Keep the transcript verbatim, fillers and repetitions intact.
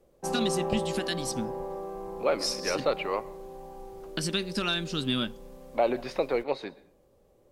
Non, mais c'est plus du fatalisme. Ouais, mais c'est lié à ça, tu vois. Ah, c'est pas exactement la même chose, mais ouais. Bah, le destin, théoriquement, c'est